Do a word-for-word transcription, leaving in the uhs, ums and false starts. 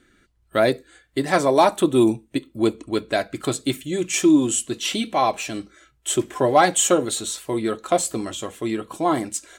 right? It has a lot to do with, with that, because if you choose the cheap option to provide services for your customers or for your clients